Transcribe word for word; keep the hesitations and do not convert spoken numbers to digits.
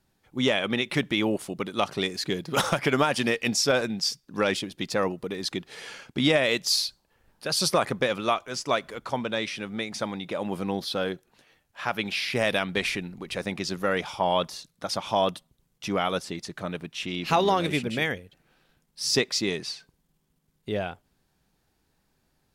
Well, yeah, I mean, it could be awful, but it, luckily it's good. I can imagine it in certain relationships be terrible, but it is good. But yeah, it's that's just like a bit of luck. It's like a combination of meeting someone you get on with and also having shared ambition, which I think is a very hard, that's a hard duality to kind of achieve. How long have you been married? Six years. Yeah.